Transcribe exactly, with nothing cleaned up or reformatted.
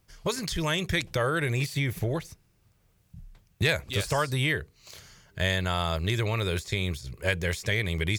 Wasn't Tulane picked third and E C U fourth? Yeah, yes. To start the year. And uh, neither one of those teams had their standing, but E